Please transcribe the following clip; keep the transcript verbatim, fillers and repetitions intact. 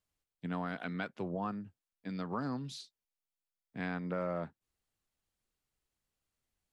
you know, I, I met the one in the rooms, and uh,